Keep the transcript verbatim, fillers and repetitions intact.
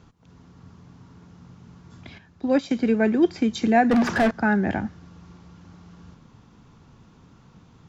Площадь Революции, Челябинская камера.